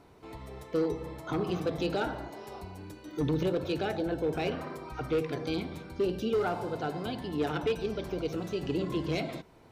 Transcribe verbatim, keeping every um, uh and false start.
तो हम इस बच्चे का दूसरे बच्चे का जनरल प्रोफाइल अपडेट करते हैं। तो एक चीज़ और आपको बता दूं मैं कि यहाँ पे जिन बच्चों के समक्ष ग्रीन टिक है